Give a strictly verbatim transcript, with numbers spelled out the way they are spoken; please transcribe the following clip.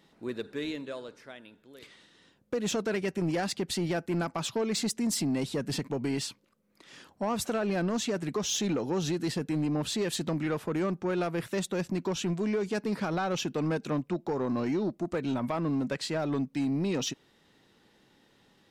With a billion dollar training blitz. Περισσότερα για την διάσκεψη για την απασχόληση στην συνέχεια της εκπομπής. Ο Αυστραλιανός Ιατρικός Σύλλογος ζήτησε την δημοσίευση των πληροφοριών που έλαβε χθες το Εθνικό Συμβούλιο για την χαλάρωση των μέτρων του κορονοϊού, που περιλαμβάνουν μεταξύ άλλων τη μείωση